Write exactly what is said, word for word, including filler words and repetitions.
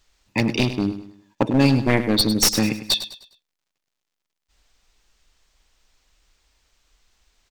and Ity are the main rivers in the state.